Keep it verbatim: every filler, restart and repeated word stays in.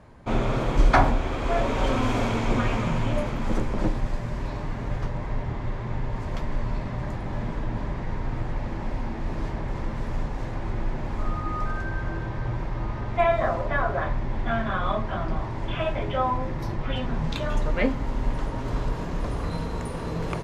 准备。